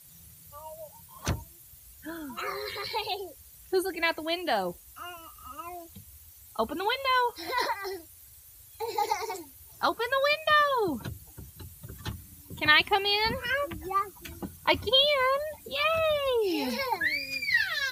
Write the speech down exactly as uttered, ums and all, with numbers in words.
Who's looking out the window? Open the window. Open the window. Can I come in? I can. Yay!